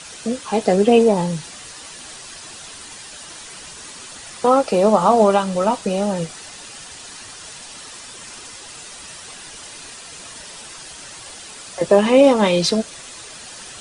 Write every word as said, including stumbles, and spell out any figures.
Phải tự đi à. Nó kiểu bỏ bù lăng bù lóc vậy rồi. Tôi thấy mày xuống